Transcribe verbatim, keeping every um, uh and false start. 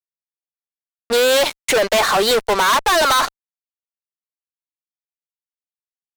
你准备好应付麻烦了吗？